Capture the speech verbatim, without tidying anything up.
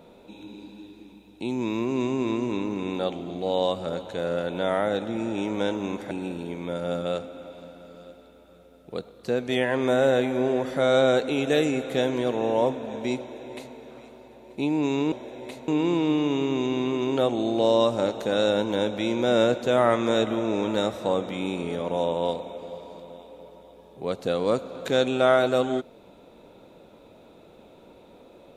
إن الله كان عليما حكيما واتبع ما يوحى إليك من ربك إن الله كان بما تعملون خبيرا وتوكل على الله